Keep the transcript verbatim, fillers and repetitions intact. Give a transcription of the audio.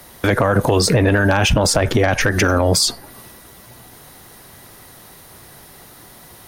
articles in international psychiatric journals.